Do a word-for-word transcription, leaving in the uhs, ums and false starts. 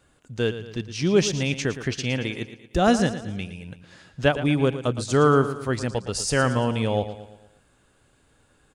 the, the Jewish nature of Christianity, it doesn't mean that we would observe, for example, the ceremonial